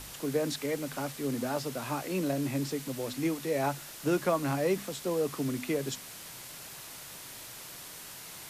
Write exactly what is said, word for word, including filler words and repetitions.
skulle være en skabende kraft i universet, der har en eller anden hensigt med vores liv, det er, vedkommende har ikke forstået at kommunikere det